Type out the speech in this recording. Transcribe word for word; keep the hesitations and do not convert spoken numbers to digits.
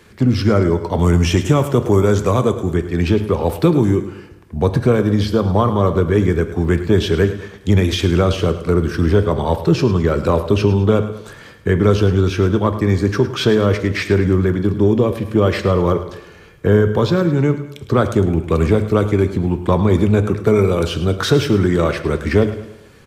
Rüzgar yok ama önümüzdeki hafta Poyraz daha da kuvvetlenecek ve hafta boyu Batı Karadeniz'de, Marmara'da ve Ege'de kuvvetli eserek yine hissedilen şartları düşürecek ama hafta sonu geldi. Hafta sonunda e, biraz önce de söyledim, Akdeniz'de çok kısa yağış geçişleri görülebilir. Doğuda hafif yağışlar var. E, Pazar günü Trakya bulutlanacak. Trakya'daki bulutlanma Edirne Kırklareli arasında kısa süreli yağış bırakacak.